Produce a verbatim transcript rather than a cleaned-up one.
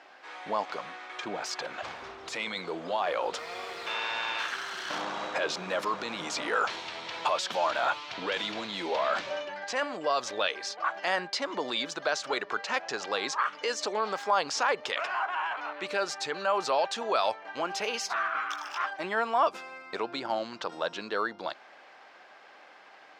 Welcome to Weston. Taming the wild has never been easier. Husqvarna, ready when you are. Tim loves Lays, and Tim believes the best way to protect his Lays is to learn the flying sidekick. Because Tim knows all too well, one taste, and you're in love. It'll be home to legendary Blink.